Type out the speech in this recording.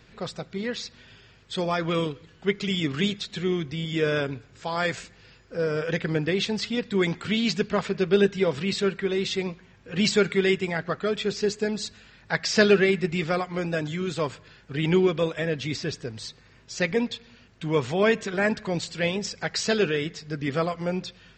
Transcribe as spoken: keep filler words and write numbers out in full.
Costa Pierce. So I will quickly read through the um, five uh, recommendations here to increase the profitability of recirculating, recirculating aquaculture systems, accelerate the development and use of renewable energy systems. Second, to avoid land constraints, accelerate the development